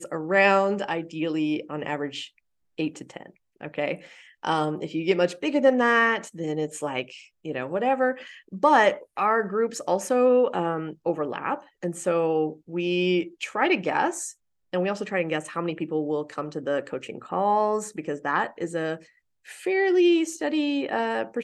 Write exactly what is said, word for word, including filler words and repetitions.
around, ideally on average, eight to ten. Okay. Um, if you get much bigger than that, then it's like, you know, whatever. But our groups also um, overlap. And so we try to guess, and we also try to guess how many people will come to the coaching calls, because that is a fairly steady uh,